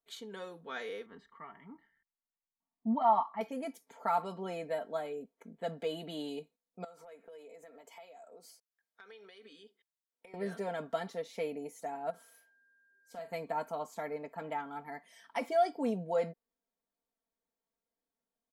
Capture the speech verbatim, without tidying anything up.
actually know why Ava's crying. Well, I think it's probably that, like, the baby most likely isn't Mateo's. I mean, maybe. He was yeah. doing a bunch of shady stuff. So I think that's all starting to come down on her. I feel like we would